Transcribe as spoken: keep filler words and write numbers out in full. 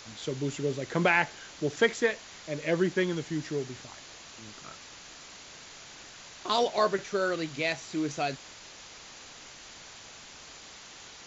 And so Booster Gold's like, come back, we'll fix it, and everything in the future will be fine. Okay. I'll arbitrarily guess Suicide